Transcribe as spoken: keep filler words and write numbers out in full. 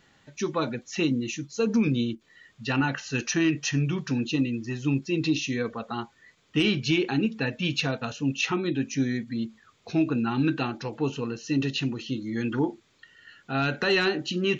juba ga tse ni shu tsadu ni janak se chen chindu chungchen in zezung zinti shiyo pata de je anita di cha ga sung chame do chubi khong nam da tropo so le sente chimbo hi yendu ta ya ji ni